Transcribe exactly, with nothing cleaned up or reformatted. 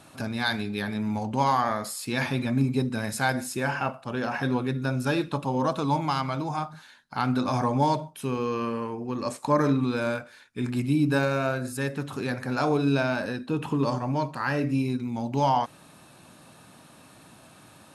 يعني يعني الموضوع السياحي جميل جدا، هيساعد السياحة بطريقة حلوة جدا، زي التطورات اللي هم عملوها عند الأهرامات، آه، والأفكار ال- الجديدة. ازاي تدخل، يعني كان الأول آه، تدخل الأهرامات عادي، الموضوع